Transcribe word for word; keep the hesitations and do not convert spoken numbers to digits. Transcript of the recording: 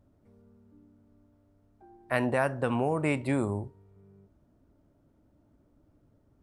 And that the more they do,